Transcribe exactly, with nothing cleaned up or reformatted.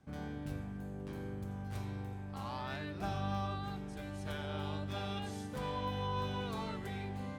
I love to tell the story